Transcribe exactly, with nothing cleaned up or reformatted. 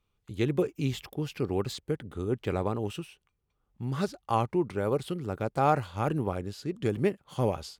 ییٚلہ بہٕ East coast roads پیٹھ گٲڑۍ چلاوان اوسُس، محض آٹو ڈرائیور سُند لگاتار ہارن واینہ سۭتۍ ڈٔلۍ مےٚ حواس۔